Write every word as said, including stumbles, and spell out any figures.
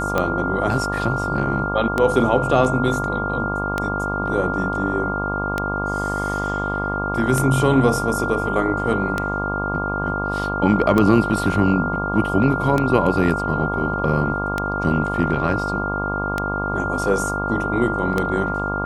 sein, wenn du, das ist krass, ja. Wenn du auf den Hauptstraßen bist und, und die, ja, die, die, die wissen schon, was, was sie da verlangen können. Ja. Und, aber sonst bist du schon gut rumgekommen, so, außer jetzt Marokko, ähm, schon viel gereist, so? Ja, was heißt gut rumgekommen bei dir?